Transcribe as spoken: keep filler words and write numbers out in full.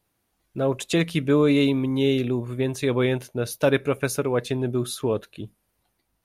"Nauczycielki były jej mniej lub więcej obojętne, stary profesor łaciny był słodki."